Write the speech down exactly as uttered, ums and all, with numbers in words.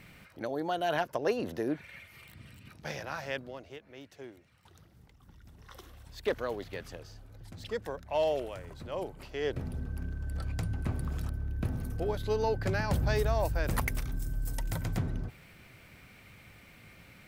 You know, we might not have to leave, dude. Man, I had one hit me too. Skipper always gets his. Skipper always, no kidding. Boy, this little old canal's paid off, hasn't it?